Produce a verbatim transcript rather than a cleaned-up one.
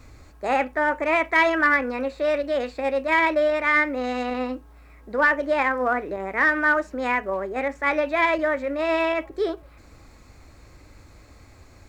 Кепто кретай манен шерди шердяли раме. Дуагде воле рама усмего, ерсаледжа ёжмекти.